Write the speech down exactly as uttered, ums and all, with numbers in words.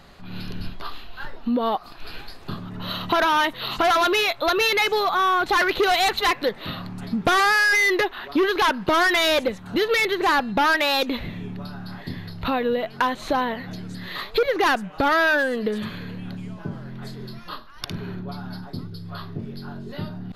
Ma. Hold on, hold on. Let me let me enable uh Tyreek Hill X Factor. Burned. You just got burned. This man just got burned. Pardon it. I saw it. He just got burned.